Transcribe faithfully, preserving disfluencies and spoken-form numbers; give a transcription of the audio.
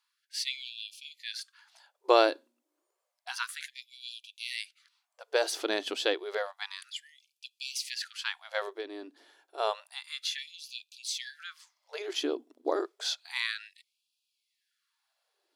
singularly focused. But as I think about where we are today, the best financial shape we've ever been in, the best fiscal shape we've ever been in, um, it shows that conservative leadership works. And